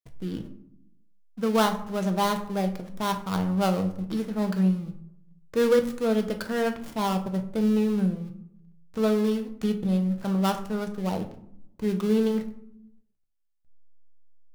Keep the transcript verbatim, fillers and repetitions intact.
sea. To the west was a vast lake of sapphire, rose, and ethereal green, through which floated the curved scallop of a thin new moon, slowly deepening from lustreless white through gleaming